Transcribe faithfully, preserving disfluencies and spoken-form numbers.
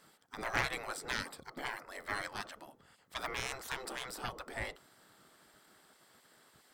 and the writing was not, apparently, very legible, for the man sometimes held the page